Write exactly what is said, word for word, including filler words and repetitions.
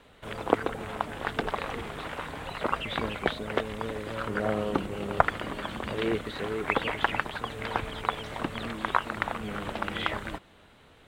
Hare Krishna, Hare Krishna, Krishna Krishna.